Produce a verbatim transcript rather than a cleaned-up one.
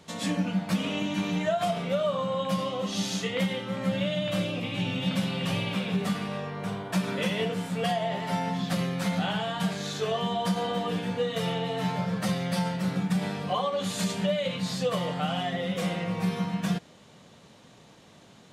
to the beat of your shivering heat. In a flash I saw you there on a stage so high.